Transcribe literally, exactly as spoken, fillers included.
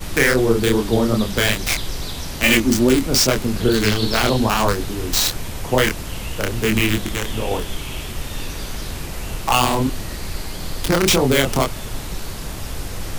there where they were going on the bench. And it was late in the second period, and it was Adam Lowry who was quite that they needed to get going. Um, Kevin Cheveldayoff talked